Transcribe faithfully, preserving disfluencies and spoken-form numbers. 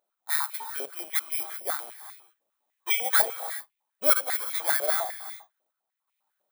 อ่านหนังสือพิมพ์วันนี้หรือยังรู้ไหมเรื่องนั้นเป็นข่าวใหญ่แล้ว